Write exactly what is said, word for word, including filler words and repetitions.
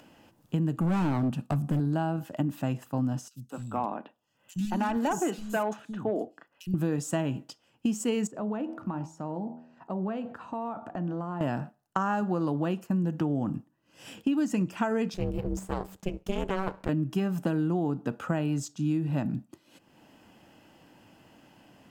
in the ground of the love and faithfulness of God. And I love his self-talk in verse eight. He says, "Awake, my soul, awake, harp and lyre. I will awaken the dawn." He was encouraging himself to get up and give the Lord the praise due him.